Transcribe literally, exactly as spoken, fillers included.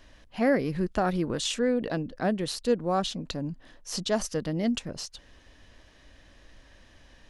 Harry, who thought he was shrewd and understood Washington, suggested an interest.